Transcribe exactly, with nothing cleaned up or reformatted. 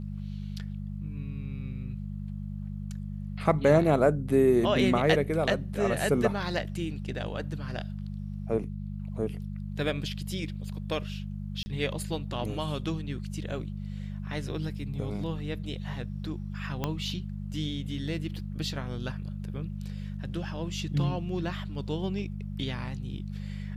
مم، حبة يعني يعني على قد اه يعني بالمعايرة قد كده، على قد قد على قد السلة. معلقتين كده او قد معلقة. حلو. حلو. تمام، مش كتير، ما تكترش، عشان هي اصلا طعمها ماشي. دهني وكتير قوي. عايز اقول لك اني تمام. والله يا ابني هتدوق حواوشي، دي دي اللي دي بتتبشر على اللحمه. تمام، هتدوق حواوشي مم. طعمه لحم ضاني يعني.